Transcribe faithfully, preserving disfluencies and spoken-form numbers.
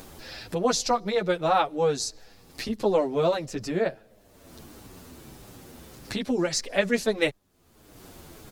But what struck me about that was people are willing to do it. People risk everything they